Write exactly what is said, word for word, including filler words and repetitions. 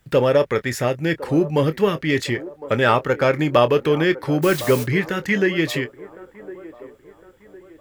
તમારા પ્રતિસાદને ખૂબ મહત્ત્વ આપીએ છીએ અને આ પ્રકારની બાબતોને ખૂબ જ ગંભીરતાથી લઈએ છીએ.